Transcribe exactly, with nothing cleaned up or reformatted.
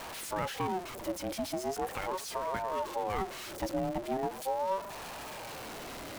Flaschen, tatsächlich ist es ein Haus, dass man in der Biologie